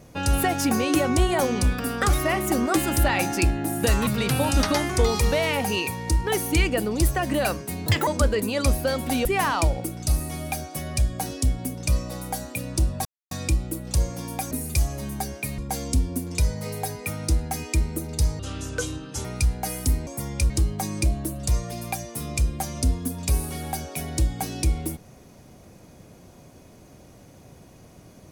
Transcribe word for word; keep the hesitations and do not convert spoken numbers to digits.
sete seis seis um. Acesse o nosso site danipli ponto com ponto br. Nos siga no Instagram, arroba Danilo Sampli Oficial.